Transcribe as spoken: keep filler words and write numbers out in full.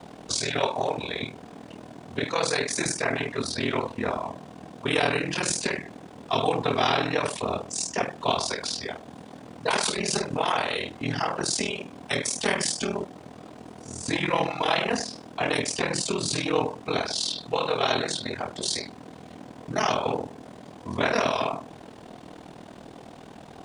zero only. Because x is tending to zero here, we are interested about the value of uh, step cos x here. That's the reason why you have to see x tends to zero minus and x tends to zero plus. Both the values we have to see. Now, whether